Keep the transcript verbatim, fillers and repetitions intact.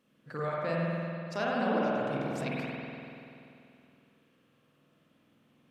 grew up in, so I don't know what other people think.